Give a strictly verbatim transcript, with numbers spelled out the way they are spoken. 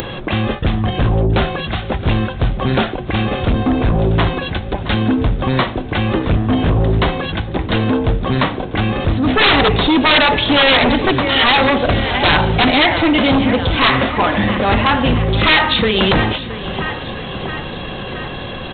Keyboard up here and just like piles of stuff. And Eric turned it into the cat corner. So I have these cat trees